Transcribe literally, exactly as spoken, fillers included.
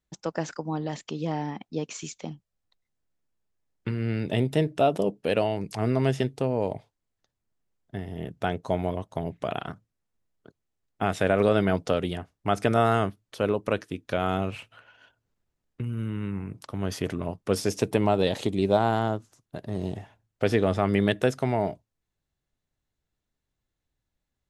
tocas como las que ya, ya existen. Mm, he intentado, pero aún no me siento eh, tan cómodo como para hacer algo de mi autoría. Más que nada, suelo practicar, mm, ¿cómo decirlo? Pues este tema de agilidad. eh, pues sí, o sea, mi meta es como